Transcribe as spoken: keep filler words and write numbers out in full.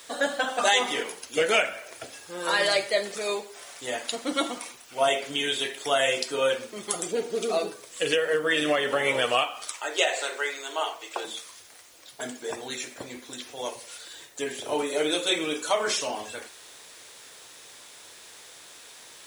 Thank you. They're good. I like them too. Yeah. Like, music, play, good. Oh. Is there a reason why you're bringing them up? Uh, yes, I'm bringing them up because, and, and Alicia, can you please pull up? There's always, I mean, the thing with cover songs.